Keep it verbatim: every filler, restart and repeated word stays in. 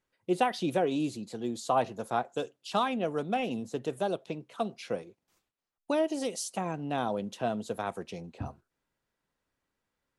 It's actually very easy to lose sight of the fact that China remains a developing country. Where does it stand now in terms of average income?